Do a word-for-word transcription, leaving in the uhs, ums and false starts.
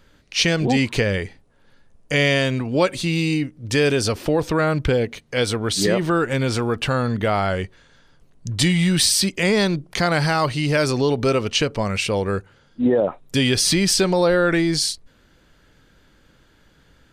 Chim D K. And what he did as a fourth-round pick, as a receiver, yep. and as a return guy, do you see – and kind of how he has a little bit of a chip on his shoulder. Yeah. Do you see similarities?